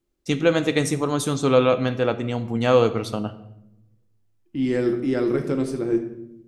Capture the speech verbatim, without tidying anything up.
Simplemente que esa información solamente la tenía un puñado de personas. Y, el, y al resto no se las di.